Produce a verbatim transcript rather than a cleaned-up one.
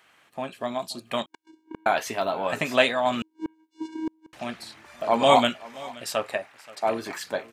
points, wrong answers. Don't. I see how that works. I think later on, points. At a moment, moment, it's okay. I was expecting.